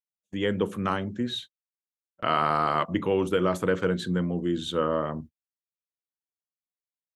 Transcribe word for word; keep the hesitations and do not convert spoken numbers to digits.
the end of nineties, uh, because the last reference in the movie is uh,